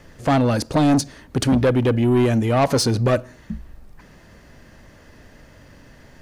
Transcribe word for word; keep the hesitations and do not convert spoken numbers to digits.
finalize plans between W W E and the offices, but